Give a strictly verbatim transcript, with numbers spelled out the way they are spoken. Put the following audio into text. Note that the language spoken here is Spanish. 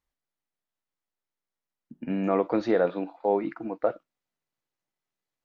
¿No lo consideras un hobby como tal?